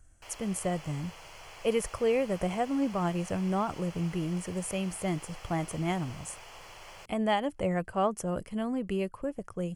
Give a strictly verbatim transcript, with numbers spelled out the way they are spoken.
It's been said then, it is clear that the heavenly bodies are not living beings in the same sense as plants and animals, and that if they are called so, it can only be equivocally